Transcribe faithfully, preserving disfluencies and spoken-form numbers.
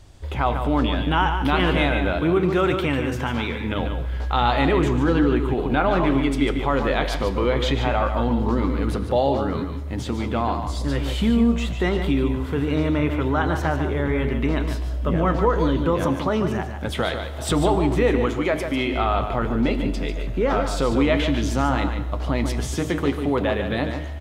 California, not, not Canada. Canada. We wouldn't go to Canada this time of year. No. Uh, and it was really, really cool. Not only did we get to be a part of the expo, but we actually had our own room. It was a ballroom, and so we danced. And a huge thank you for the A M A for letting us have the area to dance. But yeah. more importantly, build yeah. some planes at. That's right. So what we did was we got to be uh, part of the make and take. Yeah. Uh, so we actually designed a plane specifically for that event.